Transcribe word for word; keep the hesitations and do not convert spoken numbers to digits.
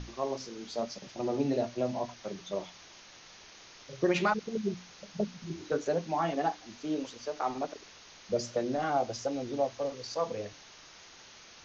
اخلص المسلسل، فانا بميل للافلام اكتر بصراحه. بس مش معنى كل بس مسلسلات معينه، لا، في مسلسلات عامه بستناها، بستنى نزولها بفارغ الصبر يعني.